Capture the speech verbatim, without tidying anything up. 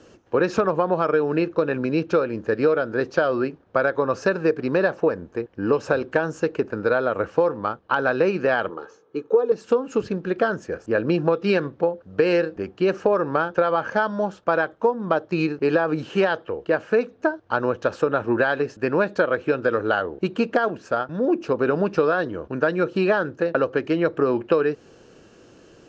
Por eso nos vamos a reunir con el ministro del Interior, Andrés Chadwick, para conocer de primera fuente los alcances que tendrá la reforma a la ley de armas y cuáles son sus implicancias, y al mismo tiempo ver de qué forma trabajamos para combatir el abigeato que afecta a nuestras zonas rurales de nuestra región de los lagos y que causa mucho, pero mucho daño, un daño gigante a los pequeños productores